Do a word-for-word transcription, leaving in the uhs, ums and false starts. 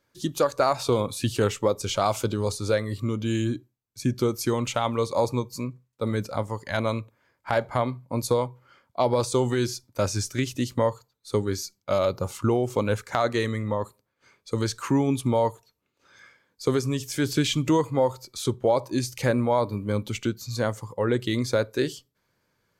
Gibt es auch da so sicher schwarze Schafe, die was das eigentlich nur die Situation schamlos ausnutzen, damit einfach einen Hype haben und so. Aber so wie es das ist richtig macht, so wie es äh, der Flo von F K Gaming macht, so wie es Croons macht, so wie es nichts für zwischendurch macht, Support ist kein Mord und wir unterstützen sie einfach alle gegenseitig.